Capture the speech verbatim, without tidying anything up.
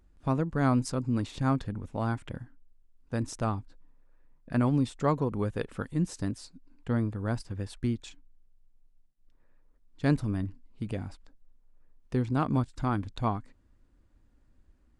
Father Brown suddenly shouted with laughter, then stopped, and only struggled with it for instants during the rest of his speech. "Gentlemen," he gasped, "there's not much time to talk.